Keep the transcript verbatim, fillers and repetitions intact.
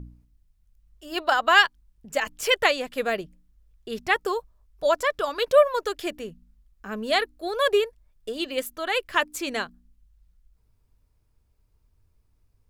এ বাবা, যাচ্ছেতাই একেবারে! এটা তো পচা টমেটোর মতো খেতে। আমি আর কোনওদিন এই রেস্তোরাঁয় খাচ্ছি না।